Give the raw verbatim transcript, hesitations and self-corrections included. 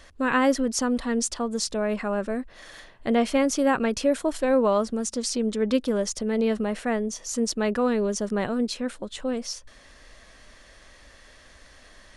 My eyes would sometimes tell the story, however, and I fancy that my tearful farewells must have seemed ridiculous to many of my friends, since my going was of my own cheerful choice.